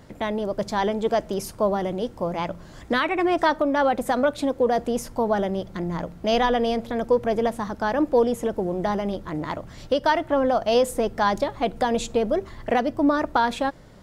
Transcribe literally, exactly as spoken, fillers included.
నాటడాన్ని ఒక ఛాలెంజ్గా తీసుకోవాలని కోరారు. నాటడమే కాకుండా వాటి సంరక్షణ కూడా తీసుకోవాలని అన్నారు. నేరాల నియంత్రణకు ప్రజల సహకారం పోలీసులకు ఉండాలని అన్నారు. ఈ కార్యక్రమంలో ఏఎస్ఐ కాజా, హెడ్ కానిస్టేబుల్ రవికుమార్ పాషా,